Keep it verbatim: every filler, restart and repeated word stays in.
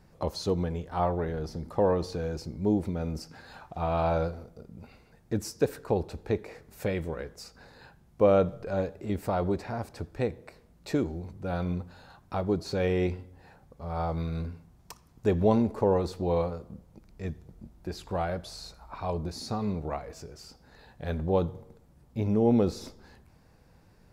of so many arias and choruses and movements, uh, it's difficult to pick favorites. But uh, if I would have to pick two, then I would say um, the one chorus where it describes how the sun rises and what enormous